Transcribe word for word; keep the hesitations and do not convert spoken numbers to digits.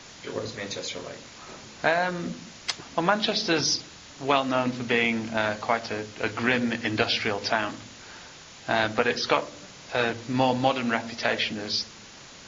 What is Manchester like? Um, well, Manchester's well known for being uh, quite a, a grim industrial town, uh, but it's got a more modern reputation as